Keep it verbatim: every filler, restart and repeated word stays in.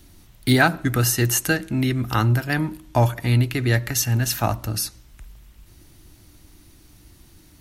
Er übersetzte neben anderem auch einige Werke seines Vaters.